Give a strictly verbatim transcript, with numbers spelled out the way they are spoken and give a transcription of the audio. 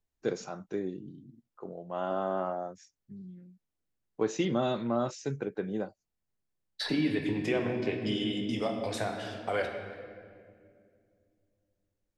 interesante y como más, mm, pues sí, más, más entretenida. Sí, definitivamente. Y, y va, o sea, a ver.